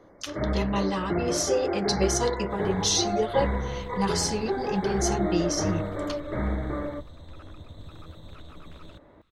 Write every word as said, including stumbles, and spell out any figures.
Der Malawisee entwässert über den Chirek nach Süden in den Sambesi.